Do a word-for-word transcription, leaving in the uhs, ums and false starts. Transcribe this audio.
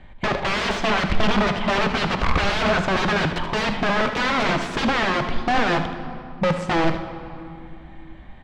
It also repeated mechanically the cry his mother had told him, and Sydney repeated and said,